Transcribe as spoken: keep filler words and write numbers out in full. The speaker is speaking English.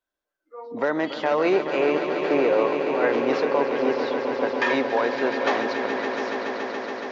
Vermicelli A Trio were a musical piece with three voices or instruments.